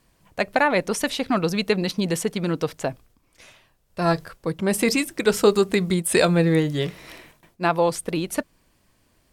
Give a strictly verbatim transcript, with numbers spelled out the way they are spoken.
Tak právě to se všechno dozvíte v dnešní desetiminutovce. Tak pojďme si říct, kdo jsou to ty býci a medvědi. Na Wall Street se